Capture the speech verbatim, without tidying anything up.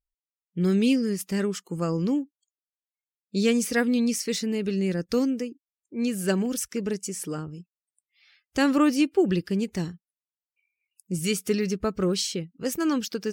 Но милую старушку-волну я не сравню ни с фешенебельной Ротондой, ни с заморской Братиславой. Там вроде и публика не та. Здесь-то люди попроще, в основном что-то